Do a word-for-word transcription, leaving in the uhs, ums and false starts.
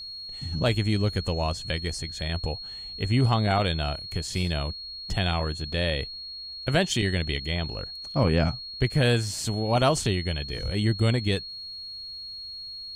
Mm-hmm. Like if you look at the Las Vegas example, if you hung out in a casino ten hours a day, eventually you're going to be a gambler. Oh, yeah. Because what else are you going to do? You're going to get